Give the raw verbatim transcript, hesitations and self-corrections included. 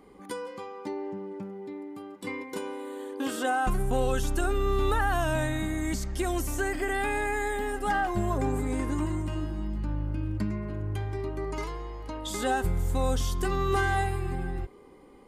Já foste mais que um segredo ao ouvido, já foste mais